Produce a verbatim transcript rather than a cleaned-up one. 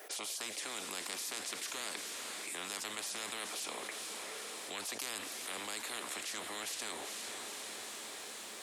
So stay tuned, like I said, subscribe. You'll never miss another episode. Once again, I'm Mike Curtin for True Brewer Stew.